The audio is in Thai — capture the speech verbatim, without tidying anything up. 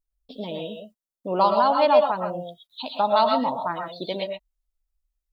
ไหนหนูลองเล่าให้เราฟังให้ลองเล่าให้หมอฟังอีกทีได้ไหม